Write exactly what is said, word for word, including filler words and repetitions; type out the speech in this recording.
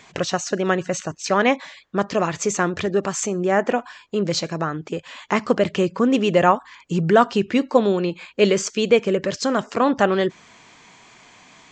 processo di manifestazione, ma trovarsi sempre due passi indietro invece che avanti. Ecco perché condividerò i blocchi più comuni e le sfide che le persone affrontano nel